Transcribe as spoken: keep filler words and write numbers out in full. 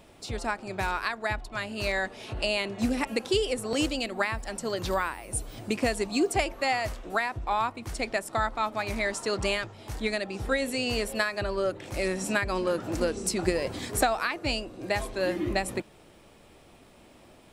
You're talking about, I wrapped my hair, and you ha the key is leaving it wrapped until it dries, because if you take that wrap off, if you take that scarf off while your hair is still damp, you're gonna be frizzy. It's not gonna look it's not gonna look look too good. So I think that's the that's the